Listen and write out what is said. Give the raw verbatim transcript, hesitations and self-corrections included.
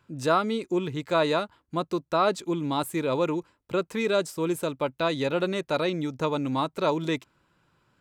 ಜಾಮಿ ಉಲ್ ಹಿಕಾಯಾ ಮತ್ತು ತಾಜ್ ಉಲ್ ಮಾಸಿರ್ ಅವರು ಪೃಥ್ವಿರಾಜ್ ಸೋಲಿಸಲ್ಪಟ್ಟ ಎರಡನೇ ತರೈನ್ ಯುದ್ಧವನ್ನು ಮಾತ್ರ ಉಲ್ಲೇಖಿಸಿದ್ದಾರೆ.